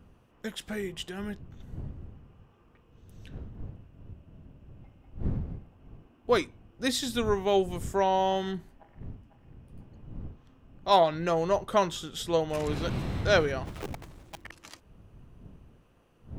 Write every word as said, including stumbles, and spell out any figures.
Next page, damn it. Wait, this is the revolver from... Oh no, not constant slow-mo, is it? There we are.